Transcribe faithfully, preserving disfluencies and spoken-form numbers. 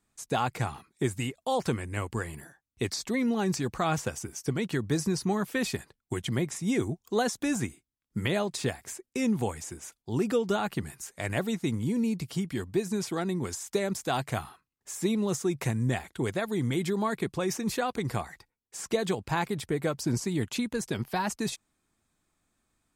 dot com is the ultimate no-brainer. It streamlines your processes to make your business more efficient, which makes you less busy. Mail checks, invoices, legal documents, and everything you need to keep your business running with Stamps dot com. Seamlessly connect with every major marketplace and shopping cart. Schedule package pickups and see your cheapest and fastest